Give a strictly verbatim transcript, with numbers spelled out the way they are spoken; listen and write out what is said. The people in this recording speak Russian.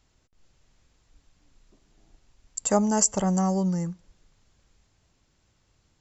темная сторона луны